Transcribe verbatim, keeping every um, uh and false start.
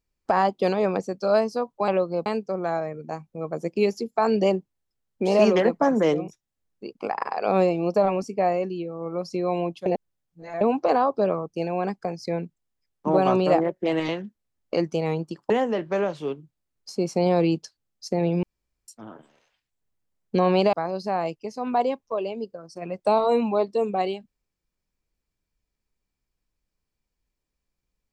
Pa, yo no, yo me sé todo eso con lo que cuento, la verdad. Lo que pasa es que yo soy fan de él. Mira Sí, lo que del pasó. Pandel. Sí, claro, a mí me gusta la música de él y yo lo sigo mucho. Es un pelado, pero tiene buenas canciones. ¿Cómo Bueno, cuántos mira, años tiene él? él tiene veinticuatro. Era el del pelo azul. Sí, señorito. Ese mismo. Ah, No, mira, pa, o sea, es que son varias polémicas. O sea, él ha estado envuelto en varias